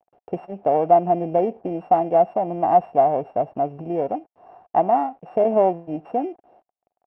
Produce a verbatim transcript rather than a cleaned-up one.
kesinlikle oradan hani layık bir insan gelse onunla asla hoşlaşmaz biliyorum. Ama şey olduğu için